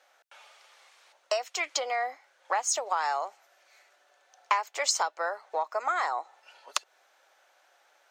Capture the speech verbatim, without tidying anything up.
After dinner, rest a while. After supper, walk a mile.